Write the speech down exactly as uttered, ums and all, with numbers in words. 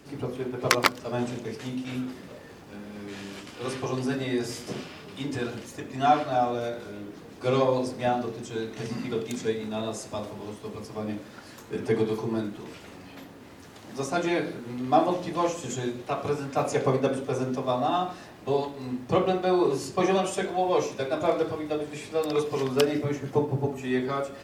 Pracuję w Departamencie Techniki. Rozporządzenie jest interdyscyplinarne, ale gro zmian dotyczy techniki lotniczej i na nas spadło po prostu opracowanie tego dokumentu. W zasadzie mam wątpliwości, czy ta prezentacja powinna być prezentowana, bo problem był z poziomem szczegółowości. Tak naprawdę powinno być wyświetlone rozporządzenie i powinniśmy po, po punkcie jechać.